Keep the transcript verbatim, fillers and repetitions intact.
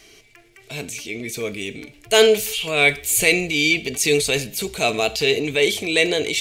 Hat sich irgendwie so ergeben. Dann fragt Sandy bzw. Zuckerwatte, in welchen Ländern ich